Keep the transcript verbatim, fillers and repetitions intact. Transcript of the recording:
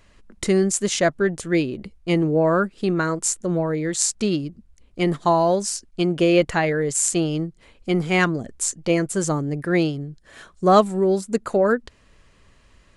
tunes the shepherd's reed. In war he mounts the warrior's steed. In halls, in gay attire is seen. In hamlets, dances on the green. Love rules the court,